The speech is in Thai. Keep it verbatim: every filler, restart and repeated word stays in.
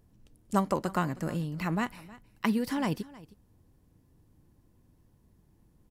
ลองตกตะกอนกับตัวเองถามว่าอายุเท่าไหร่ที่